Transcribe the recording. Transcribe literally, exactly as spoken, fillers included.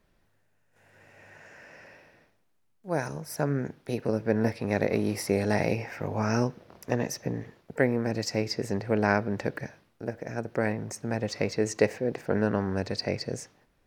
Well, some people have been looking at it at U C L A for a while, and it's been bringing meditators into a lab and took a look at how the brains of the meditators differed from the non-meditators.